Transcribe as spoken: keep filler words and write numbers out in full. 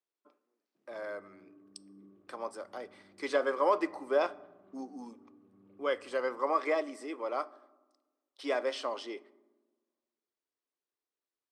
euh, comment dire, hey, que j'avais vraiment découvert ou, ou ouais, que j'avais vraiment réalisé, voilà, qui avait changé.